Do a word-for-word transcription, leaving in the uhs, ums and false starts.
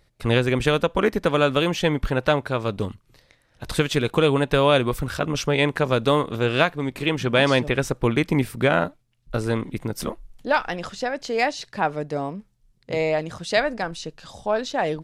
כנראה זה גם שאלה יותר פוליטית, אבל על דברים שהם מבחינתם קו אדום. את חושבת שלכל ארגוני טרור האלה באופן חד משמעי אין קו אדום, ורק במקרים שבהם האינטרס הפוליטי נפגע, אז הם יתנצלו? לא, אני חושבת שיש קו אדום. אני חושבת גם שככל שהארגון